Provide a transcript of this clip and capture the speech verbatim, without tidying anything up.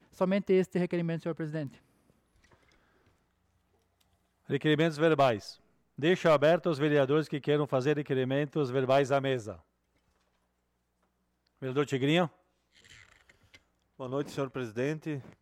Somente este requerimento, senhor presidente. Requerimentos verbais. Deixo aberto aos vereadores que queiram fazer requerimentos verbais à mesa. Vereador Tigrinho. Boa noite, senhor presidente.